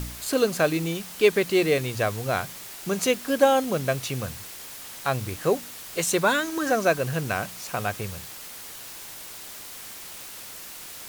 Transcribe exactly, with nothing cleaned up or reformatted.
सोलोंसालिनि केफेटेरियानि जामुंआ मोनसे गोदान मोनदांथिमोन। आं बेखौ एसेबां मोजां जागोन होनना सानाखैमोन!